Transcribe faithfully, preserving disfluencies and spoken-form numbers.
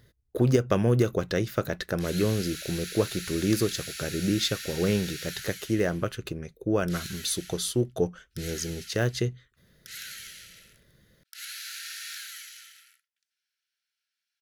Kuja pamoja kwa taifa katika majonzi kumekuwa kitulizo cha kukaribisha kwa wengi katika kile ambacho kimekuwa na msukosuko miezi michache.